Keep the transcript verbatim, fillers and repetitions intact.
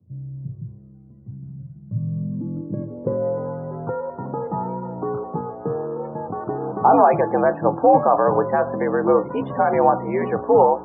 Unlike a conventional pool cover, which has to be removed each time you want to use your pool,